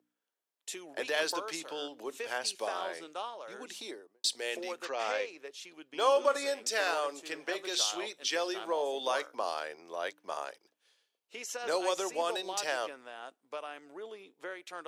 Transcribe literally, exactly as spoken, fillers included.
to and as the people would pass by, you would hear Miss Mandy cry, "Nobody in town can bake a sweet jelly roll like mine, like mine." He says, no other one in town. In that, but I'm really very turned